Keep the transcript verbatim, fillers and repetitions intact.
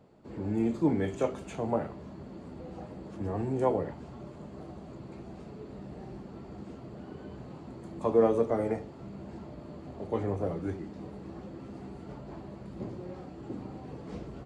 肉めちゃくちゃうまいな。なんじゃこれ。神楽坂にねお越しの際はぜひ